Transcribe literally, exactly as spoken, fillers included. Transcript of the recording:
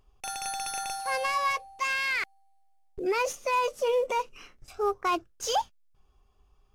전화 왔다. 몇 살인데 속았지?